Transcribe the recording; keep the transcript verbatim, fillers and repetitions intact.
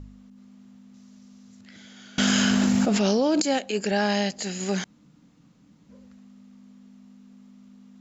Володя играет в...